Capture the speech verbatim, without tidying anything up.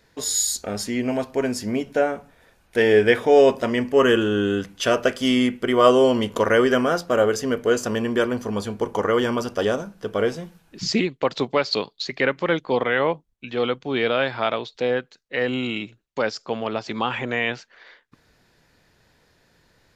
Así nomás por encimita. Te dejo también por el chat aquí privado mi correo y demás para ver si me puedes también enviar la información por correo ya más detallada, ¿te parece? Sí, por supuesto. Si quiere por el correo, yo le pudiera dejar a usted el, pues como las imágenes